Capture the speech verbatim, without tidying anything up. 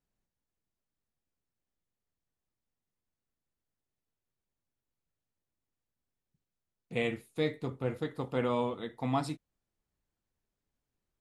Perfecto, perfecto, pero eh, ¿cómo así?